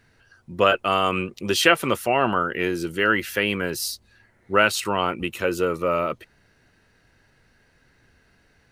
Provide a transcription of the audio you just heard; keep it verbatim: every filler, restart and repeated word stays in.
But um, The Chef and the Farmer is a very famous restaurant because of uh,